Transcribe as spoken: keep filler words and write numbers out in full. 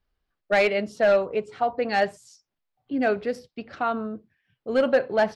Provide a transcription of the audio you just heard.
right? And so it's helping us, you know, just become a little bit less